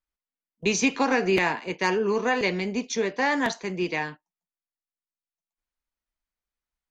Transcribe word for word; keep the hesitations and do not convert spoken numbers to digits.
Bizikorrak dira eta lurralde menditsuetan hazten dira.